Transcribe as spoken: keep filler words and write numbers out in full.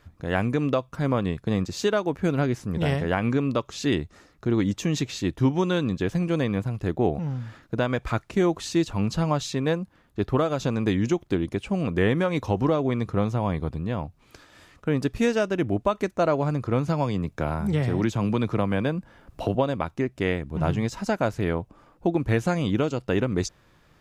그러니까 양금덕 할머니, 그냥 이제 씨라고 표현을 하겠습니다. 예. 그러니까 양금덕 씨, 그리고 이춘식 씨 두 분은 이제 생존해 있는 상태고, 음. 그 다음에 박혜옥 씨, 정창화 씨는 이제 돌아가셨는데 유족들 이렇게 총 네 명이 거부를 하고 있는 그런 상황이거든요. 그럼 이제 피해자들이 못 받겠다라고 하는 그런 상황이니까 예. 이제 우리 정부는 그러면은 법원에 맡길게, 뭐 나중에 음. 찾아가세요. 혹은 배상이 이뤄졌다 이런 메시지.